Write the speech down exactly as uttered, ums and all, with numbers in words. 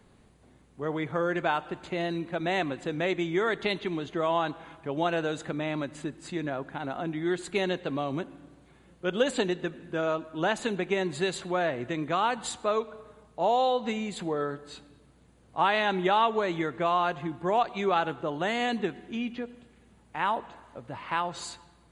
where we heard about the Ten Commandments. And maybe your attention was drawn to one of those commandments that's, you know, kind of under your skin at the moment. But listen, the, the lesson begins this way. Then God spoke all these words. I am Yahweh your God, who brought you out of the land of Egypt, out of the house